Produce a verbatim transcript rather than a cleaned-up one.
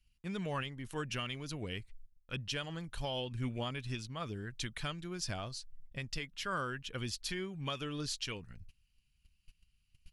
In the morning, before Johnny was awake, a gentleman called who wanted his mother to come to his house and take charge of his two motherless children.